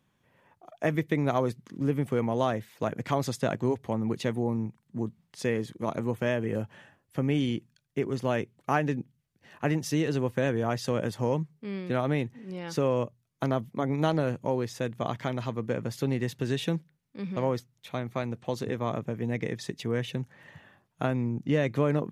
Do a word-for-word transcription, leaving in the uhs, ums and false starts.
everything that I was living through in my life, like the council estate I grew up on, which everyone would say is like a rough area, for me, it was like, I didn't I didn't see it as a rough area, I saw it as home. Mm. Do you know what I mean? Yeah. So, and I've, my nana always said that I kind of have a bit of a sunny disposition. Mm-hmm. I always try and find the positive out of every negative situation. And yeah, growing up